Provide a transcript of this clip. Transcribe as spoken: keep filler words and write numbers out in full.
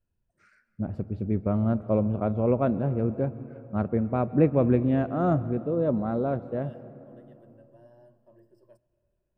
nggak sepi-sepi banget. Kalau misalkan Solo kan dah ya udah ngarepin publik, publiknya ah gitu ya malas ya.